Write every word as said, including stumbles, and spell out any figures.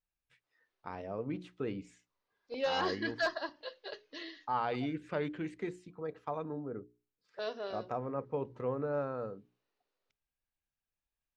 Aí ela, which place? Yeah. Aí, eu, aí foi aí que eu esqueci como é que fala número. Ela Aham. tava na poltrona